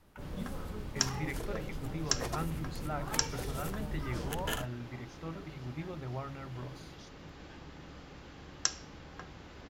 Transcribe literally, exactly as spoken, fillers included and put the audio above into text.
El director ejecutivo de Andrew Slack personalmente llegó al director ejecutivo de Warner Bros.